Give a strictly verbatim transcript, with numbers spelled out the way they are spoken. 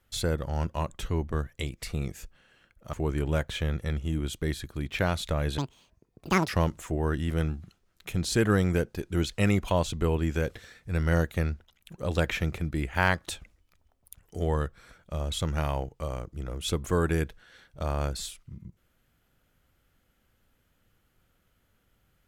said on October eighteenth uh, for the election, and he was basically chastising Donald Trump for even considering that th- there's any possibility that an American election can be hacked or uh, somehow, uh, you know, subverted. Uh,